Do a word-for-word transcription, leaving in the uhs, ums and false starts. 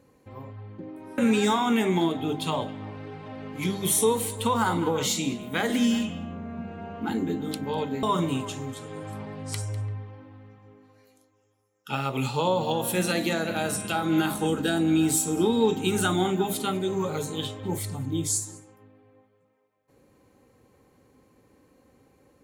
میان ما دوتا یوسف تو هم باشی، ولی من به دنبال آنی چون خواست. قبلها حافظ اگر از غم نخوردن می سرود، این زمان گفتم بگو از عشق گفتن نیست.